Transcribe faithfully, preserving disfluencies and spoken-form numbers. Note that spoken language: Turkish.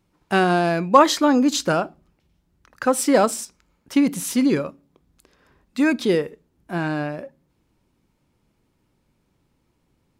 Ee, başlangıçta Casillas tweet'i siliyor. Diyor ki e,